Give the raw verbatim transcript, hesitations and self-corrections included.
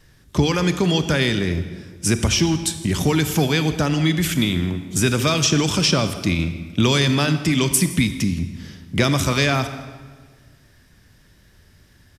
כל המקומות האלה, זה פשוט יכול לפורר אותנו מבפנים. זה דבר שלא חשבתי, לא האמנתי, לא ציפיתי. גם אחרי ה...